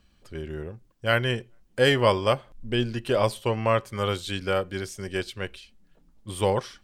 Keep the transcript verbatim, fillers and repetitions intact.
veriyorum. Yani eyvallah. Belli ki Aston Martin aracıyla birisini geçmek zor.